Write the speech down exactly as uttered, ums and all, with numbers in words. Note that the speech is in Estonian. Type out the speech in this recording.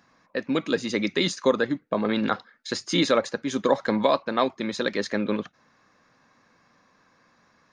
Et mõtles isegi teist korda hüppama minna, sest siis oleks ta pisut rohkem vaate nautimisele keskendunud.